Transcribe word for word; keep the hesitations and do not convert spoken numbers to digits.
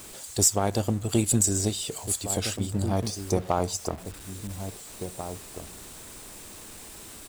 Des Weiteren beriefen sie sich auf die Verschwiegenheit der Beichte.